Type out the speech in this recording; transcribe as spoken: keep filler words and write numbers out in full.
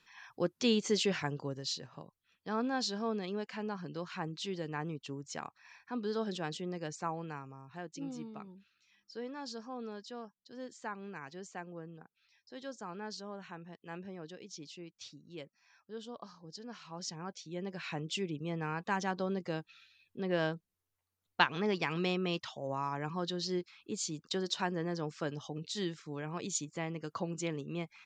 我第一次去韩国的时候，然后那时候呢，因为看到很多韩剧的男女主角，他们不是都很喜欢去那个桑拿吗？还有经济榜、嗯，所以那时候呢，就就是桑拿，就是三温暖，所以就找那时候的韩朋男朋友就一起去体验。我就说哦，我真的好想要体验那个韩剧里面啊，大家都那个那个绑那个洋妹妹头啊，然后就是一起就是穿着那种粉红制服，然后一起在那个空间里面